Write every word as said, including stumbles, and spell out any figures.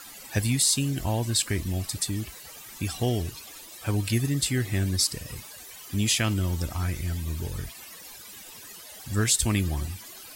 Have you seen all this great multitude? Behold, I will give it into your hand this day, and you shall know that I am the Lord. Verse twenty-one.